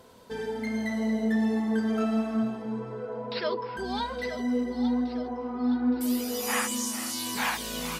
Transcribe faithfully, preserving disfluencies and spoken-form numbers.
So cool, so cool, so cool.